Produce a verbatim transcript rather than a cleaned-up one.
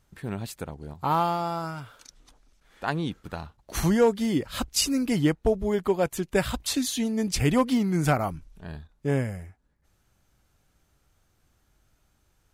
표현을 하시더라고요. 아, 땅이 이쁘다. 구역이 합치는 게 예뻐 보일 것 같을 때 합칠 수 있는 재력이 있는 사람. 네. 예.